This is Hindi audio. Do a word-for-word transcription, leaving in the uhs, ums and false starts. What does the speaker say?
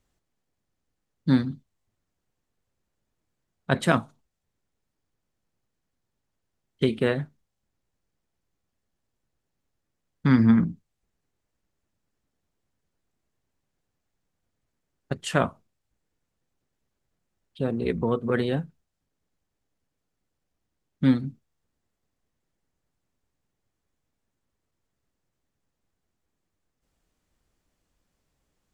हम्म। अच्छा। ठीक है। हम्म हम्म। अच्छा। चलिए बहुत बढ़िया। हम्म।